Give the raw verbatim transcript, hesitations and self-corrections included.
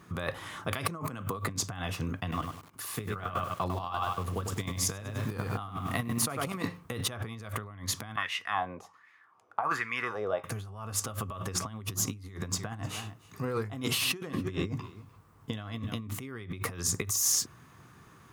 But like I can open a book in Spanish and, and like figure out a lot of what's being said. Yeah. Um, and, and so I came at, at Japanese after learning Spanish, and I was immediately like, there's a lot of stuff about this language that's easier than Spanish. Really? And it shouldn't be, you know, in, in theory, because it's